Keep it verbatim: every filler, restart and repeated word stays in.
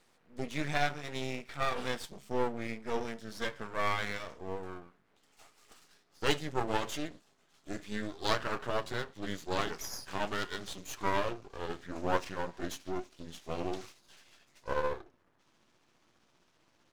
did you have any comments before we go into Zechariah? Or thank you for watching. If you like our content, please like, yes. comment, and subscribe. Uh, if you're watching on Facebook, please follow. Uh,